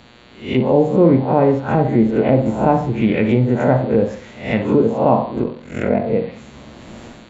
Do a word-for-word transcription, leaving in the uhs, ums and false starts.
It also requires countries to act decisively against the traffickers and put a stop to the racket.